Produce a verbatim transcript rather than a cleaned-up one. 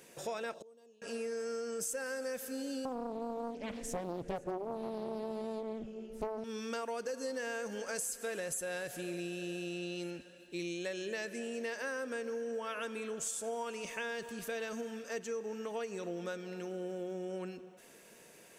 خلقنا الإنسان في أحسن تقويم ثم رددناه أسفل سافلين إلا الذين آمنوا وعملوا الصالحات فلهم أجر غير ممنون